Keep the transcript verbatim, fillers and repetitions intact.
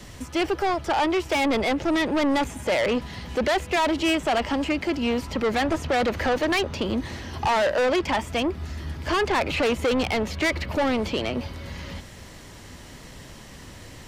It's difficult to understand and implement when necessary. The best strategies that a country could use to prevent the spread of COVID nineteen are early testing, contact tracing, and strict quarantining.